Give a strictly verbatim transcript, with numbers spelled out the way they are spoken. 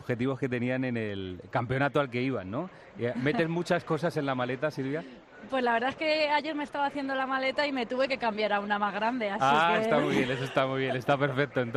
objetivos que tenían en el campeonato al que iban, ¿no? ¿Metes muchas cosas en la maleta, Silvia? Pues la verdad es que ayer me estaba haciendo la maleta y me tuve que cambiar a una más grande, así ah, que... está muy bien, eso está muy bien, está perfecto entonces.